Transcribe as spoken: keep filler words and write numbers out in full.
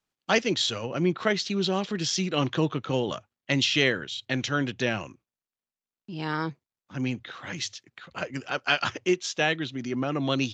I think so. I mean, Christ, he was offered a seat on Coca-Cola and shares and turned it down. Yeah. I mean, Christ, I, I, I, it staggers me the amount of money